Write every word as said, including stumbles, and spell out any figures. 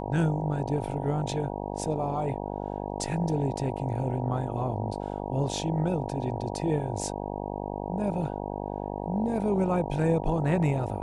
No, my dear Fragrantia, said I, tenderly taking her in my arms, while she melted into tears. Never, never will I play upon any other.